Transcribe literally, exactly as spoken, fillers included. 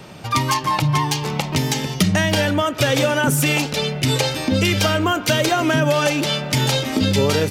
En el monte yo nací y pa'l monte yo me voy. Por